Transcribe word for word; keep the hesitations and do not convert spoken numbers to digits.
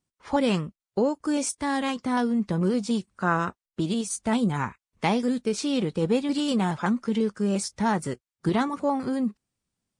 フォレン、オークエスターライターウントムージーカー、ビリー・スタイナー、ダイグルテシール・テベルリーナー・ファンクルークエスターズ、グラモフォンウン。